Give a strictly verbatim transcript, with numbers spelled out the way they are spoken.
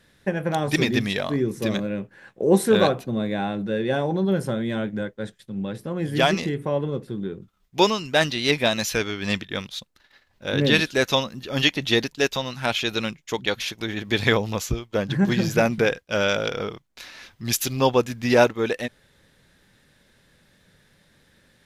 Sene falan Değil mi, değil söyleyeyim mi çıktığı ya? yıl Değil mi? sanırım. O sırada Evet. aklıma geldi. Yani ona da mesela önyargıyla yaklaşmıştım başta ama izleyince Yani keyif aldığımı hatırlıyorum. bunun bence yegane sebebi ne biliyor musun? Ee, Jared Nedir? Leto'nun öncelikle Jared Leto'nun her şeyden önce çok yakışıklı bir birey olması bence bu yüzden de e, mister Nobody diğer böyle